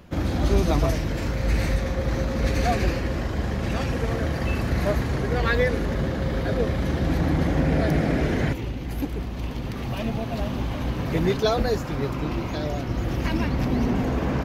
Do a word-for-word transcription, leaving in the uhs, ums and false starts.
NEET लाव ना इसकी काय